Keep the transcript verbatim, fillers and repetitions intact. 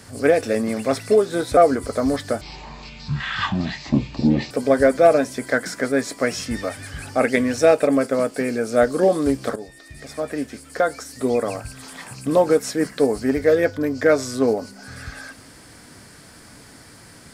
Вряд ли они им воспользуются, потому что просто благодарности, как сказать спасибо организаторам этого отеля за огромный труд. Посмотрите, как здорово. Много цветов, великолепный газон.